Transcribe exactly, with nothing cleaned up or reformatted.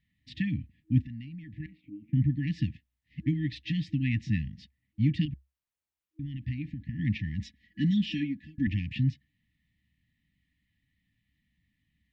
too, with the Name Your Price tool from Progressive. It works just the way it sounds. You tell you want to pay for car insurance, and they'll show you coverage options